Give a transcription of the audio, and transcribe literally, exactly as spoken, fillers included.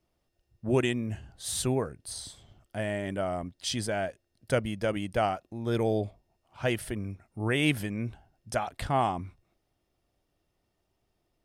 wooden swords. And um, she's at w w w dot little dash raven dot com.